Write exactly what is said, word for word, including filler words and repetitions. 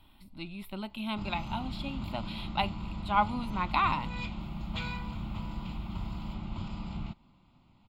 they used to look at him and be like, oh shit, so like Ja Rule is my guy.